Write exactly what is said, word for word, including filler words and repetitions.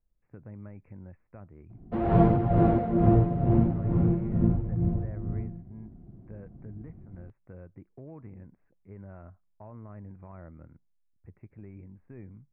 that they make in the study, that there is the the listeners, the the audience in a online environment, particularly in Zoom,